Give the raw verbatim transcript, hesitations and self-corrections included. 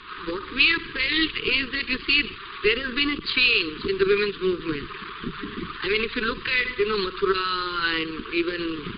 What we have felt is that, you see, there has been a change in the women's movement. I mean, if you look at, you know, Mathura and even